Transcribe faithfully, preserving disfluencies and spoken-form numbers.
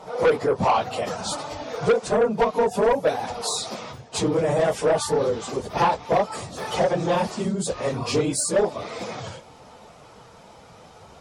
Breaker Podcast, the Turnbuckle Throwbacks, Two and a Half Wrestlers with Pat Buck, Kevin Matthews, and Jay Silva.